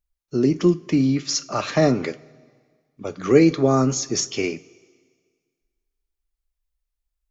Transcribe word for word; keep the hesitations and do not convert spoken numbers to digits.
Little thieves are hanged, but great ones escape.